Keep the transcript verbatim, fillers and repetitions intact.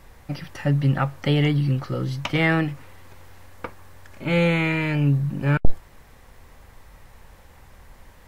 Minecraft has been updated. You can close it down. And uh,